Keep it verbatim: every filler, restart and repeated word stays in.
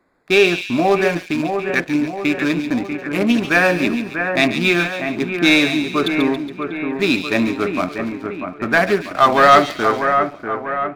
K is more than C, that means C to infinity, any value, and here if K is equals to three, then you got one. So that is our answer.